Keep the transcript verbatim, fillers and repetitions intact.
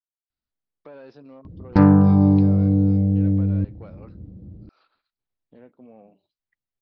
para ese nuevo proyecto que era para Ecuador. Era como